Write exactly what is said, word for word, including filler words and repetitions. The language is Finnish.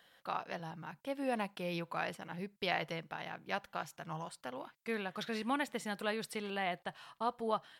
elämää kevyönä, keijukaisena, hyppiä eteenpäin ja jatkaa sitä nolostelua. Kyllä, koska siis monesti siinä tulee just silleen, että apua,